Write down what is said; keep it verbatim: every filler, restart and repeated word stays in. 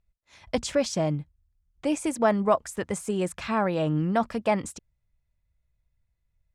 Attrition. This is when rocks that the sea is carrying knock against